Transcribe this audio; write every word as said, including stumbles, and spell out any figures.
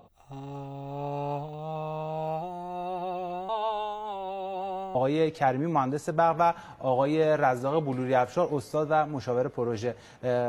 آقای کریمی مهندس برق و آقای رزاق بلوری افشار استاد و مشاور پروژه